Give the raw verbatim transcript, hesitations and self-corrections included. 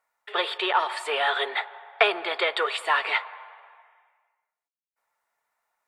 Spricht die Aufseherin. Ende der Durchsage.